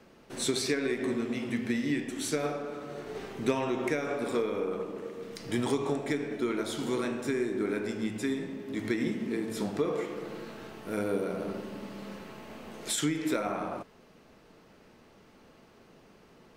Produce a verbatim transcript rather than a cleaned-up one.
sociale et économique du pays, et tout ça dans le cadre d'une reconquête de la souveraineté et de la dignité du pays et de son peuple, euh, suite à